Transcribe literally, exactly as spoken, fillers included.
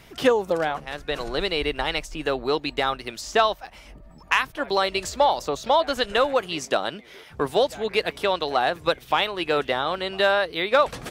kills the round. Has been eliminated. nine X T, though, will be down to himself after blinding Small. So Small doesn't know what he's done. Revolts will get a kill onto Lev, but finally go down, and uh, here you go.